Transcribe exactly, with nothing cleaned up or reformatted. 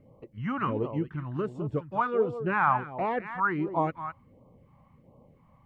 You know that you can listen to Oilers Now ad-free on